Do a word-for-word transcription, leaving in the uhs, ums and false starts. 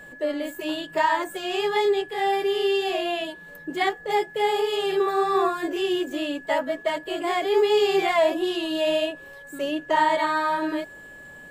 तुलसी का सेवन करिए, जब तक कहे मोदी जी तब तक घर में रहिए। सीताराम।